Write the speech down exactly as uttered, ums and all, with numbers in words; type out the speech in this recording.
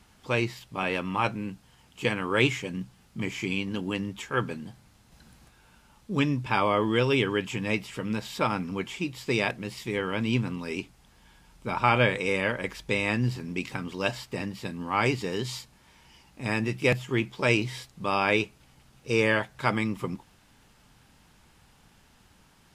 replaced by a modern generation machine, the wind turbine. Wind power really originates from the sun, which heats the atmosphere unevenly. The hotter air expands and becomes less dense and rises, and it gets replaced by air coming from